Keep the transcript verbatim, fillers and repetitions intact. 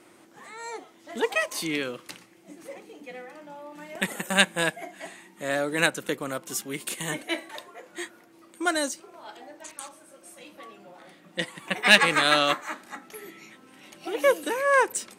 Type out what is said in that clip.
Look at you. I can get around all on my own. Yeah, we're going to have to pick one up this weekend. Come on, Ezzy. Oh, and then the house isn't safe anymore. I know. Look at that.